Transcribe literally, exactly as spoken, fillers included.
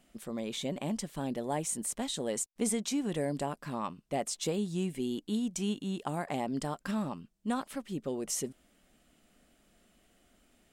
information and to find a licensed specialist, visit Juvederm dot com. That's J U V E D E R M dot com. Not for people with severe